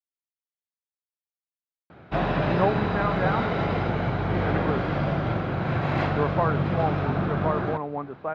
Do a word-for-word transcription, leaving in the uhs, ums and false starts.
You know what we found out? They were part of small groups. They were part of one oh one Disciples.